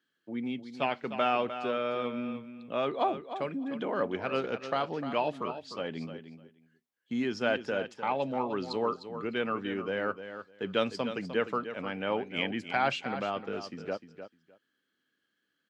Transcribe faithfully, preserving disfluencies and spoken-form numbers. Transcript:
we need we to talk need to about, talk about um, uh, oh, oh, Tony Nadora. We had a, a, a traveling a golfer, golfer sighting. sighting. He is at uh, Talamore Resort. Resort. Good interview, Good interview there. there. They've done, They've something, done something different, different, and I know, I know Andy's, Andy's passionate, passionate about this. He's got, he's got